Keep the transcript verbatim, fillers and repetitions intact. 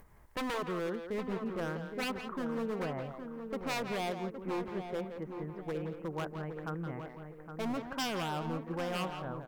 The murderers, their duty done, walked coolly away. The tall drag withdrew to a safe distance, waiting for what might come next, and Miss Carlyle moved away also.